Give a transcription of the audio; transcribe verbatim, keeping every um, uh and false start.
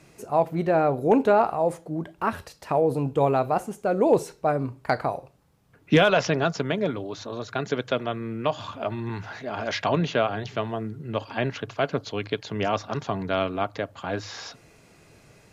Auch wieder runter auf gut achttausend Dollar. Was ist da los beim Kakao? Ja, da ist eine ganze Menge los. Also das Ganze wird dann, dann noch ähm, ja, erstaunlicher eigentlich, wenn man noch einen Schritt weiter zurückgeht zum Jahresanfang. Da lag der Preis